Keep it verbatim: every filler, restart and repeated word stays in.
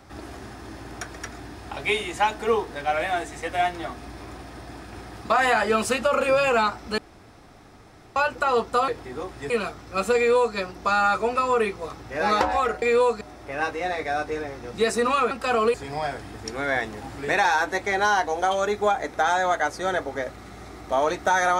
Aquí Gisán Cruz, de Carolina, diecisiete años. Vaya, Johncito Rivera, de falta adoptado. No se equivoquen, para Conga Boricua. Con amor, no se equivoquen. ¿Qué edad tiene? ¿Qué edad tiene? diecinueve en Carolina. diecinueve. diecinueve años. Mira, antes que nada, Conga Boricua estaba de vacaciones porque Paoli estaba grabando.